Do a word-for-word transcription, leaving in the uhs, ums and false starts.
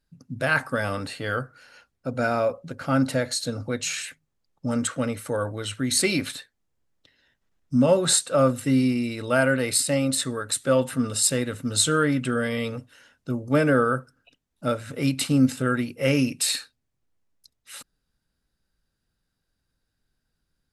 background here about the context in which one twenty-four was received. Most of the Latter-day Saints who were expelled from the state of Missouri during the winter of eighteen thirty-eight